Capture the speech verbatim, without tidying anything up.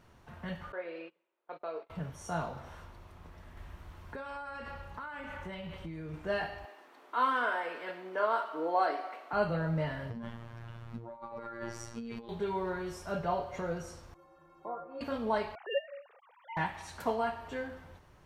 and prayed about himself. God, I thank you that I am not like other men, robbers, evildoers, adulterers, or even like tax collector.